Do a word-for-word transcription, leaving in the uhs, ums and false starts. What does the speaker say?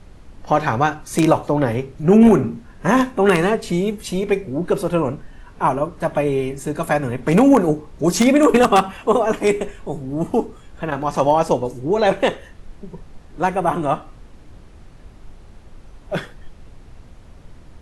พอถามว่าซีล็อกตรงไหนนู่นฮะตรงไหนนะชี้ชี้ไปหูเกือบสุดถนนอ้าวแล้วจะไปซื้อกาแฟหน่อยไปนู่นโอ้โหชี้ไปนู่นแล้วอ่ะโอ้อะไรโอ้โหขนาดมสวส่งแบบโอ้โหอะไรเนี่ยลาดกระบังเหรอ